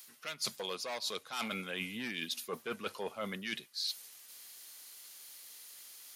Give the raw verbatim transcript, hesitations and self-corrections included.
principle is also commonly used for biblical hermeneutics.